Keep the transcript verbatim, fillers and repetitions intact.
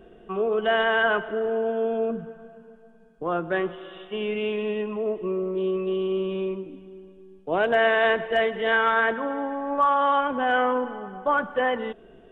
ملاقوه وبشر المؤمنين ولا تجعلوا الله عرضة